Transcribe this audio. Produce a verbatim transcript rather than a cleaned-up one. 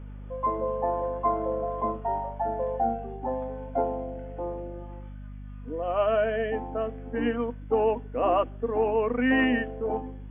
Laita silto castro riso